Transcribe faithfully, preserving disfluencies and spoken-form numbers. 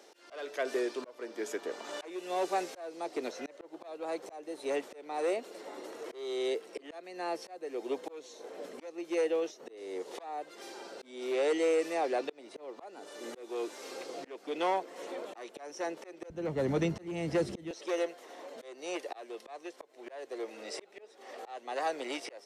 al alcalde de turno frente a este tema? Hay un nuevo fantasma que nos tiene preocupados los alcaldes y es el tema de eh, la amenaza de los grupos guerrilleros de FARC y E L N hablando de milicias urbanas. Y luego lo que uno alcanza a entender de los organismos de inteligencia es que ellos quieren venir a los barrios populares de los municipios a armar esas milicias